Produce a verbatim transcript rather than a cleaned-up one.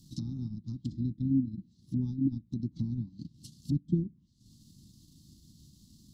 बता रहा था पिछले टर्न में, वो आज मैं आपको दिखा रहा हूँ बच्चों।